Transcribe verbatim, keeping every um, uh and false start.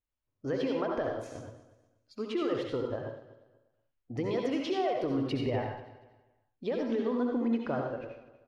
Зачем мотаться? Случилось что-то? Да не отвечает он у тебя. Я взглянул на коммуникатор.